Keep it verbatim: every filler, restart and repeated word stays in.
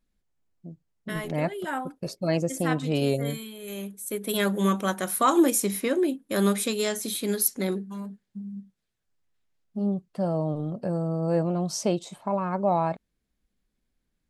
Ai, que né? legal. Por questões Você assim sabe de. dizer se tem alguma plataforma esse filme? Eu não cheguei a assistir no cinema. Então, ah, eu não sei te falar agora.